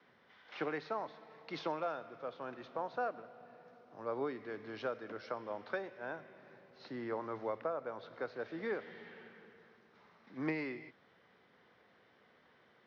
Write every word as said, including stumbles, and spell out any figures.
sur les sens, qui sont là de façon indispensable. On l'a vu déjà dès le champ d'entrée, hein. Si on ne voit pas, ben on se casse la figure. Mais